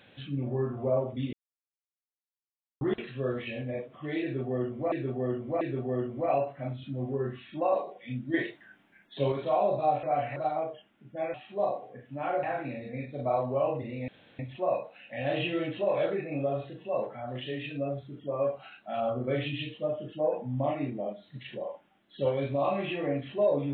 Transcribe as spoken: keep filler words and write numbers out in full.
the word well-being. Greek version that created the word wealth, the word wealth, the word wealth comes from the word flow in Greek. So it's all about, about it's not a flow. It's not about having anything. It's about well-being and flow. And as you're in flow, everything loves to flow. Conversation loves to flow. Uh, relationships love to flow. Money loves to flow. So as long as you're in flow, you